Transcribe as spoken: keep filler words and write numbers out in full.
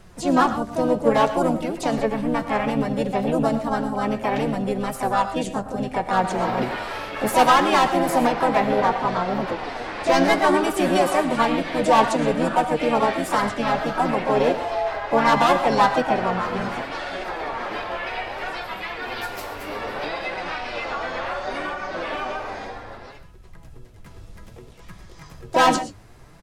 જેમાં ભક્તોનું ઘોડાપુર ઉમટ્યું. ચંદ્રગ્રહણના કારણે મંદિર વહેલું બંધ થવાનું હોવાને કારણે મંદિરમાં સવારથી જ ભક્તોની કતાર જોવા મળી. તો સવારની આરતીનો સમય પણ વહેલો રાખવામાં આવ્યો હતો. ચંદ્રગ્રહણની સીધી અસર ધાર્મિક પૂજા અર્ચન વિધિ પર થતી હોવાથી સાંજની આરતી પણ બપોરે પોણા બાર કલાકે કરવામાં આવી હતી.